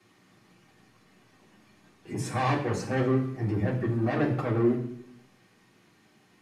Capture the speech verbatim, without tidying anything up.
His heart was heavy, and he had been melancholy